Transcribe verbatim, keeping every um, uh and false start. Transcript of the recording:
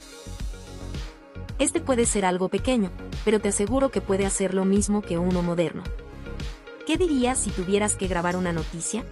Este puede ser algo pequeño, pero te aseguro que puede hacer lo mismo que uno moderno. ¿Qué dirías si tuvieras que grabar una noticia?